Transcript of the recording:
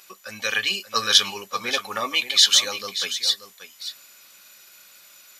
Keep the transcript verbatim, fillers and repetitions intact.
endarrerir el desenvolupament econòmic i social del país.